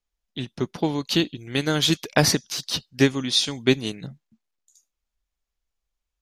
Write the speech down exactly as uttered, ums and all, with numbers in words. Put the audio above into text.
Il peut provoquer une méningite aseptique d'évolution bénigne.